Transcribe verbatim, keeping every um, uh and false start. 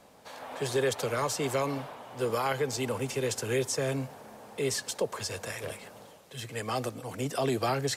Dus de restauratie van de wagens die nog niet gerestaureerd zijn, is stopgezet eigenlijk. Dus ik neem aan dat nog niet al uw wagens